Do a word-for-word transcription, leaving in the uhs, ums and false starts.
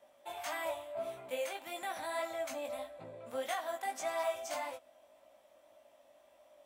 तेरे बिना हाल मेरा बुरा होता जाए जाए।